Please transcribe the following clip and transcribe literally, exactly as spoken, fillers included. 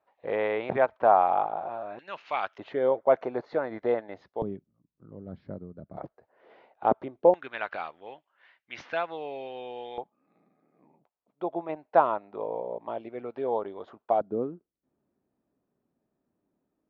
E in realtà eh, ne ho fatti, cioè ho qualche lezione di tennis, poi l'ho lasciato da parte. A ping pong me la cavo, mi stavo documentando, ma a livello teorico sul paddle.